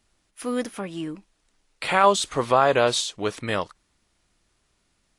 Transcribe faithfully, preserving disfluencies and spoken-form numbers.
Food for you. Cows provide us with milk.